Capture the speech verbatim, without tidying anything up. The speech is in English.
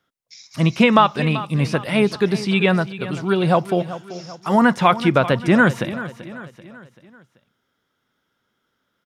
And he came up and he, and he said, hey, it's good to see you again. That, that was really helpful. I want to talk to you about that dinner thing.